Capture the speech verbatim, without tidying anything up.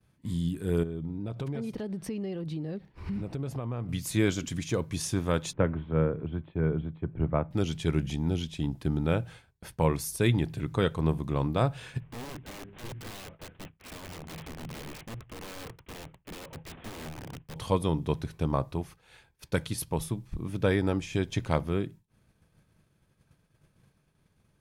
I, y, natomiast, ani tradycyjnej rodziny. Natomiast mamy ambicje rzeczywiście opisywać także życie, życie prywatne, życie rodzinne, życie intymne w Polsce i nie tylko, jak ono wygląda. Podchodzą do tych tematów w taki sposób, wydaje nam się, ciekawy.